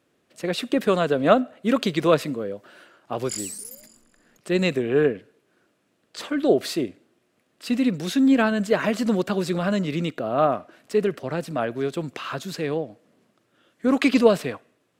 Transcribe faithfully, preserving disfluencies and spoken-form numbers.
제가 쉽게 표현하자면 이렇게 기도하신 거예요. 아버지, 쟤네들 철도 없이 지들이 무슨 일 하는지 알지도 못하고 지금 하는 일이니까 쟤들 벌하지 말고요, 좀 봐주세요. 이렇게 기도하세요.